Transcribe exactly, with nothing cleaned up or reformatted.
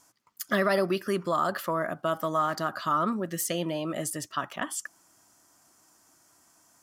I write a weekly blog for above the law dot com with the same name as this podcast.